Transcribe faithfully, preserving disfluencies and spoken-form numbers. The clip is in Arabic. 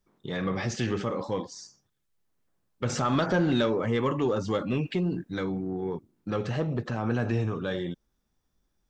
يعني ما بحسش بفرق خالص. بس عامة لو هي برضو أذواق، ممكن لو لو تحب تعملها دهن قليل،